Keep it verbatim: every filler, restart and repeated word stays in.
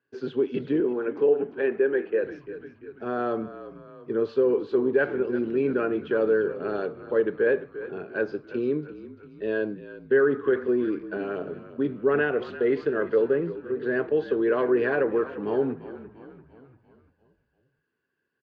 this is what you do when a global pandemic hits. Um, you know, so so we definitely leaned on each other uh, quite a bit uh, as a team, and very quickly uh, we'd run out of space in our building, for example. So we'd already had a work from home